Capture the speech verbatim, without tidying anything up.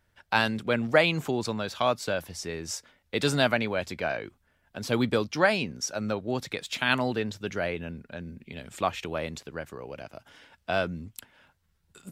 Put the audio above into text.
And when rain falls on those hard surfaces, it doesn't have anywhere to go. And so we build drains, and the water gets channeled into the drain and, and you know, flushed away into the river or whatever. Um,